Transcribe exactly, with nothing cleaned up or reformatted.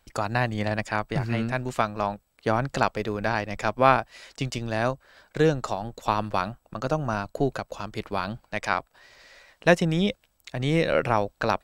ก่อนหน้านี้แล้วนะครับอยากให้ท่านผู้ฟังลองย้อนกลับไปดูได้นะครับว่าจริงๆแล้วเรื่องของความหวังมันก็ต้องมาคู่กับความผิดหวังนะครับแล้วทีนี้อันนี้เรากลับ